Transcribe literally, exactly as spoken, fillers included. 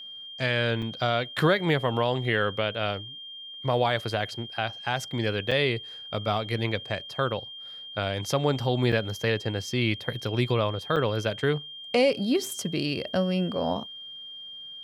And uh, correct me if I'm wrong here, but uh, my wife was asking, asking me the other day about getting a pet turtle. Uh, and someone told me that in the state of Tennessee, it's illegal to own a turtle. Is that true? It used to be illegal.